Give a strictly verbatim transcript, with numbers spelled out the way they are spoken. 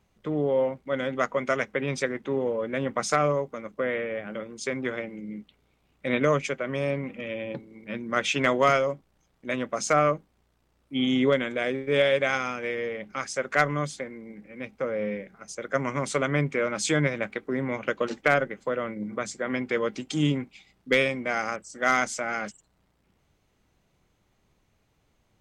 tuvo, bueno, él va a contar la experiencia que tuvo el año pasado cuando fue a los incendios en, en el Hoyo también, en el Mallín Aguado el año pasado. Y bueno, la idea era de acercarnos en, en esto de acercarnos no solamente a donaciones de las que pudimos recolectar, que fueron básicamente botiquín, vendas, gasas.